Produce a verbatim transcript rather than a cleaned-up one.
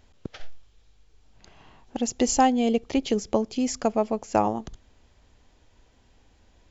расписание электричек с балтийского вокзала